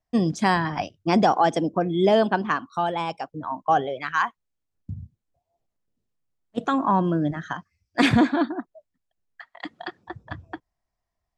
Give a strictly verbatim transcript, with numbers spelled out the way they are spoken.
อืมใช่งั้นเดี๋ยวออยจะเป็นคนเริ่มคำถามข้อแรกกับคุณอ๋องก่อนเลยนะคะไม่ต้องออมมือนะคะ